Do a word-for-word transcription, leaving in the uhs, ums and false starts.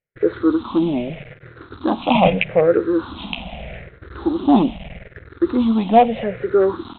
It's really clean. That's the hardest part of this whole thing. Okay, here we go. This has to go